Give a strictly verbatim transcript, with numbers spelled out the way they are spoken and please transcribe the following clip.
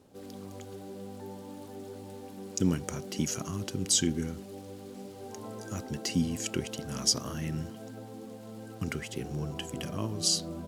Nimm ein paar tiefe Atemzüge. Atme tief durch die Nase ein und durch den Mund wieder aus.